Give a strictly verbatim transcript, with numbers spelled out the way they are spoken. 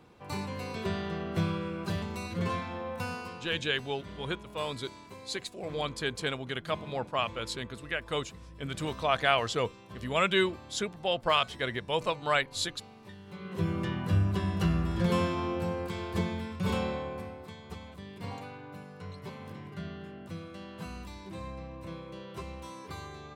J J, we'll we'll hit the phones at six four one, one zero one zero, and we'll get a couple more prop bets in because we got Coach in the two o'clock hour. So if you want to do Super Bowl props, you got to get both of them right. Six.